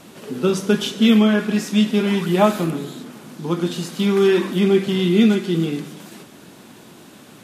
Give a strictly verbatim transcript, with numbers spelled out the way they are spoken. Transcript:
Досточтимые пресвитеры и диаконы, благочестивые иноки и инокини,